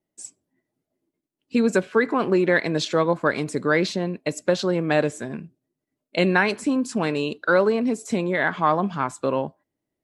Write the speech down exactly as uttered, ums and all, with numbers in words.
He was a frequent leader in the struggle for integration, especially in medicine. In nineteen twenty, early in his tenure at Harlem Hospital,